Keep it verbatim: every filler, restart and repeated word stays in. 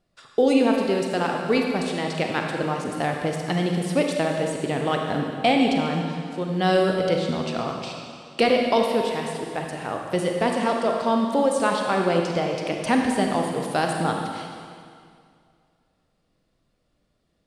All you have to do is fill out a brief questionnaire to get matched with a licensed therapist, and then you can switch therapists if you don't like them anytime for no additional charge. Get it off your chest with BetterHelp. Visit betterhelp.com forward slash iWeigh today to get ten percent off your first month.